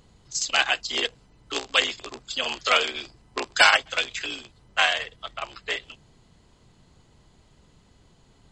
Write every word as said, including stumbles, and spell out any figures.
ស្នេហាជាតិទោះបីរូបខ្ញុំត្រូវរូបកាយត្រូវឈឺតែអត្តមគតិ